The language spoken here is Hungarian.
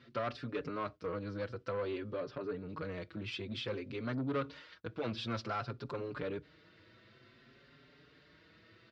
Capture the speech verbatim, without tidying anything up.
tart, független attól, hogy azért a tavalyi évben az hazai munkanélküliség is eléggé megugrott, de pontosan azt láthattuk a munkaerő